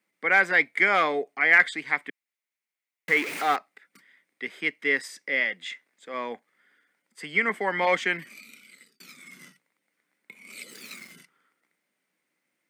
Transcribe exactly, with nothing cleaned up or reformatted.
But as I go, I actually have to pay up to hit this edge. So it's a uniform motion.